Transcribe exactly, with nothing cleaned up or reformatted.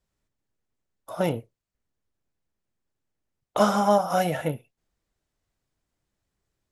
はい。ああ、はいはい。